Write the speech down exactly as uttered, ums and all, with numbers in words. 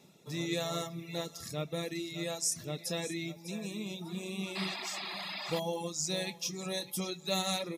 دیامنت خبری از خطری نیست، با ذکر تو در